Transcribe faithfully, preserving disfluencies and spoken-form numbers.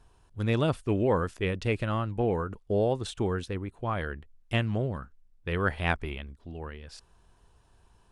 When they left the wharf, they had taken on board all the stores they required, and more. They were happy and glorious.